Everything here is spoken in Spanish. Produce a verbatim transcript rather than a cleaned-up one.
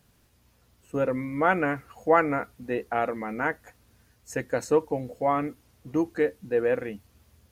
Su hermana Juana de Armagnac se casó con Juan, duque de Berry.